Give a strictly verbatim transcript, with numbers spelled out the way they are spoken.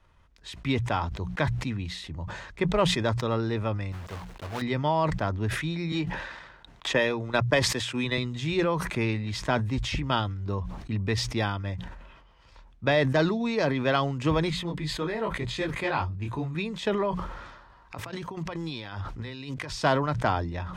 spietato, cattivissimo, che però si è dato l'allevamento. La moglie è morta, ha due figli, c'è una peste suina in giro che gli sta decimando il bestiame. Beh, da lui arriverà un giovanissimo pistolero che cercherà di convincerlo a fargli compagnia nell'incassare una taglia.